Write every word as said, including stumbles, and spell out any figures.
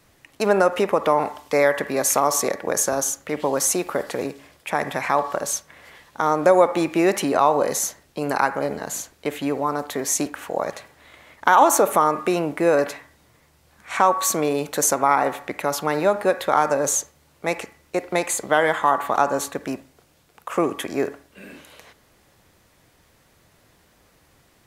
Even though people don't dare to be associated with us, people were secretly trying to help us. Um, there will be beauty always in the ugliness if you wanted to seek for it. I also found being good helps me to survive, because when you're good to others, make, it makes it very hard for others to be cruel to you.